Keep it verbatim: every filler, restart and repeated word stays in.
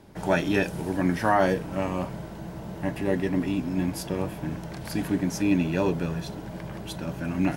quite yet, but we're going to try it uh, after I get them eating and stuff and see if we can see any yellow belly st stuff. And I'm not